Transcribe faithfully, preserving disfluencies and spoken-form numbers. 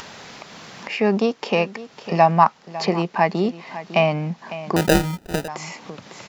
Sugee Cake Lemak Cili Padi and Gudeg Putih